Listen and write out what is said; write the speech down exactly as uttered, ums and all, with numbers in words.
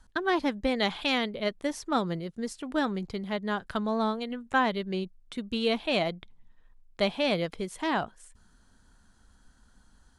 I might have been a hand at this moment if Mister Wilmington had not come along and invited me to be a head, the head of his house."